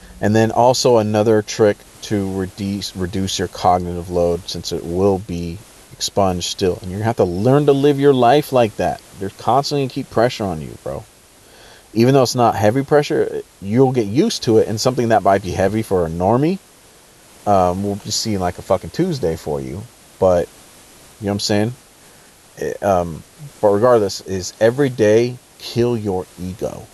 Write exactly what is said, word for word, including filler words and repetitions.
And then also another trick to reduce reduce your cognitive load, since it will be expunged still. And you're going to have to learn to live your life like that. They're constantly going to keep pressure on you, bro. Even though it's not heavy pressure, you'll get used to it. And something that might be heavy for a normie, um, will just seem like a fucking Tuesday for you. But, you know what I'm saying? It, um, but regardless, is every day kill your ego.